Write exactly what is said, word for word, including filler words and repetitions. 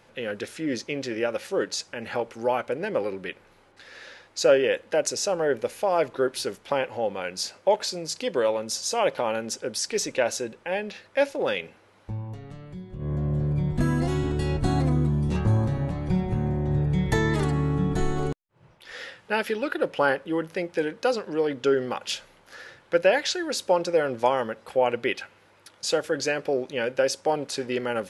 you know, diffuse into the other fruits and help ripen them a little bit. So yeah, that's a summary of the five groups of plant hormones: auxins, gibberellins, cytokinins, abscisic acid, and ethylene. Now, if you look at a plant, you would think that it doesn't really do much, but they actually respond to their environment quite a bit. So for example, you know, they respond to the amount of